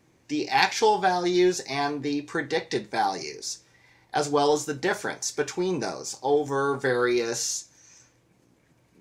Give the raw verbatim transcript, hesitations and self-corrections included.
the actual values and the predicted values, as well as the difference between those over various